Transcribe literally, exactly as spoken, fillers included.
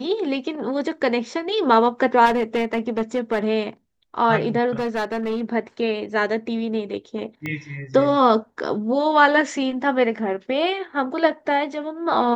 नहीं, लेकिन वो जो कनेक्शन नहीं माँ बाप कटवा देते हैं ताकि बच्चे पढ़े हाँ और इधर हाँ, उधर ज्यादा नहीं भटके, ज्यादा टीवी नहीं देखे। जी जी तो जी। क- वो वाला सीन था मेरे घर पे। हमको लगता है जब हम